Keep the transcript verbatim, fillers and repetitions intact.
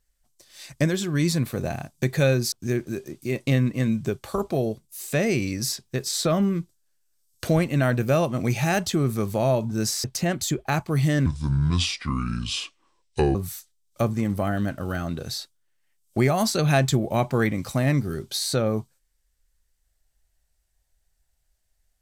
And there's a reason for that, because in in the purple phase, at some point in our development, we had to have evolved this attempt to apprehend the mysteries of, of the environment around us. We also had to operate in clan groups. So